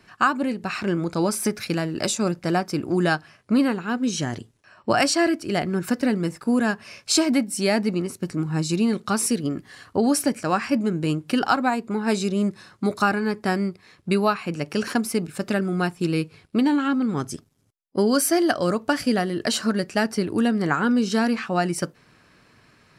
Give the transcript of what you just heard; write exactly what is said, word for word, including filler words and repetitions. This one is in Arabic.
عبر البحر المتوسط خلال الأشهر الثلاثة الأولى من العام الجاري. وأشارت إلى أن الفترة المذكورة شهدت زيادة بنسبة المهاجرين القاصرين، ووصلت لواحد من بين كل أربعة مهاجرين مقارنة بواحد لكل خمسة بالفترة المماثلة من العام الماضي. ووصل لأوروبا خلال الأشهر الثلاثة الأولى من العام الجاري حوالي